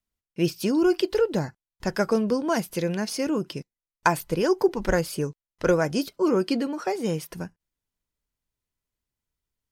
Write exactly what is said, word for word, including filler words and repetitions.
вести уроки труда, так как он был мастером на все руки, а Стрелку попросил проводить уроки домохозяйства.